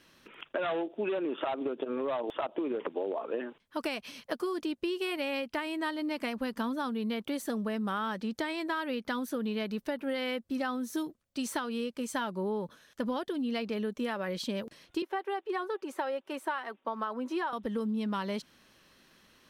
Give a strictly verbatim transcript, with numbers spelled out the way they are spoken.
အဲ့ဒါကိုခုတည်းကနေစပြီးတော့ကျွန်တော်တို့ကစတွေ့တဲ့သဘောပါပဲဟုတ်ကဲ့အခုဒီပြီးခဲ့တဲ့တိုင်းရင်းသားလက်နက်ကိုင်ဖွဲ့ခေါင်းဆောင်တွေနဲ့တွေ့ဆုံပွဲမှာဒီတိုင်းရင်းသားတွေတောင်းဆိုနေတဲ့ဒီ Federal ပြည်ထောင်စုတိဆောက်ရေးကိစ္စကိုသဘောတူညီလိုက်တယ်လို့သိရပါတယ်ရှင်ဒီ Federal ပြည်ထောင်စုတိဆောက်ရေးကိစ္စအပေါ်မှာဝန်ကြီးကဘယ်လိုမြင်ပါလဲ